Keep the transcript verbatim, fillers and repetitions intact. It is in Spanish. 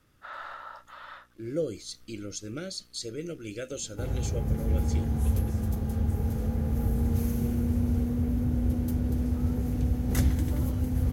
Lois y los demás se ven obligados a darle su aprobación.